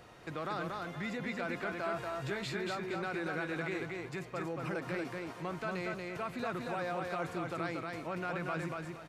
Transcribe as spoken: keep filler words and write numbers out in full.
के दौरान बीजेपी कार्यकर्ता जय श्री राम के नारे लगाने लगे, जिस पर वो भड़क गई। ममता ने काफिला रुकवाया और कार से उतर आई और नारेबाजी